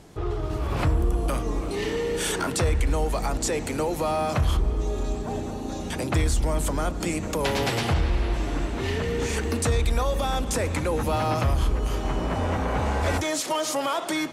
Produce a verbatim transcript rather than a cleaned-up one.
I'm taking over, I'm taking over, and this one for my people. I'm taking over, I'm taking over, and this one's for my people.